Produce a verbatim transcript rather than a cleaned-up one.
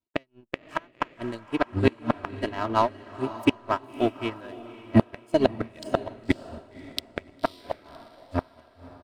เป็นเป็นภาพตัดอันหนึ่งที่แบบเฮ้ยเสร็จแล้วแล้วเฮ้ยฟินว่ะโอเคเลยเสร็จแล้ว